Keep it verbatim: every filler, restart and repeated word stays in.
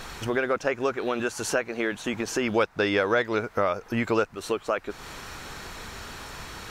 So we're going to go take a look at one in just a second here so you can see what the uh, regular uh, eucalyptus looks like.